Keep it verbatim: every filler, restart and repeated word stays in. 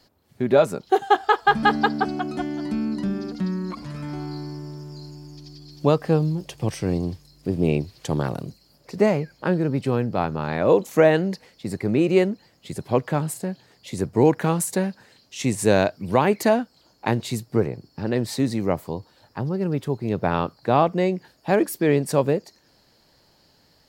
Who doesn't? Welcome to Pottering with me, Tom Allen. Today, I'm going to be joined by my old friend. She's a comedian, she's a podcaster, she's a broadcaster, she's a writer, and she's brilliant. Her name's Susie Ruffle, and we're going to be talking about gardening, her experience of it,